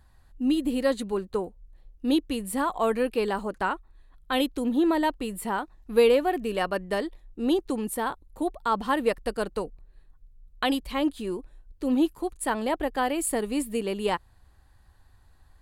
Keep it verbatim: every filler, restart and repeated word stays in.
मी धीरज बोलतो, मी pizza order केला होता आणि तुम्ही मला पिझ्झा वेळेवर दिल्याबद्दल मी तुमचा खूप आभार व्यक्त करतो आणि थँक यू तुम्ही खूप चांगल्या प्रकारे सर्व्हिस दिलेली आ